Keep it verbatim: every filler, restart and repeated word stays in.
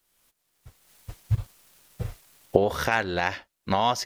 Ojalá. No, sí